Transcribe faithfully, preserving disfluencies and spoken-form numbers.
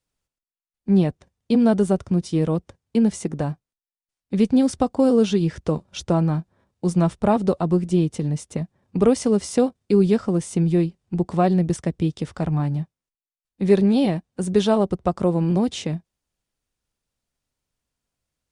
Нет, им надо заткнуть ей рот и навсегда. Ведь не успокоило же их то, что она, узнав правду об их деятельности, бросила все и уехала с семьей, буквально без копейки в кармане. Вернее, сбежала под покровом ночи.